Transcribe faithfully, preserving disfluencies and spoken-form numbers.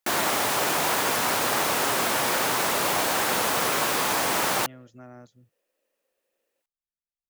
Nie ją znalazłem.